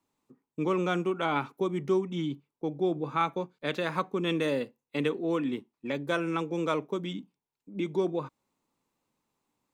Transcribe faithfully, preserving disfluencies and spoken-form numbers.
ngol ganduɗa koɓi dowɗi ko goobu haako ete hakkunde nde e nde olli leggal nangungal koɓi ɗi goobu